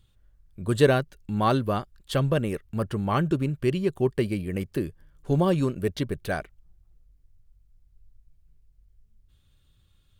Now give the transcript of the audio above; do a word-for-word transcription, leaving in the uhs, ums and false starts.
குஜராத், மால்வா, சம்பனேர் மற்றும் மாண்டுவின் பெரிய கோட்டையை இணைத்து ஹுமாயூன் வெற்றி பெற்றார்.